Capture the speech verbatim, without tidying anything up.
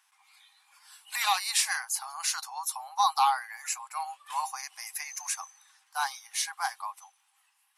利奥一世曾试图从旺达尔人手中夺回北非诸省，但以失败告终。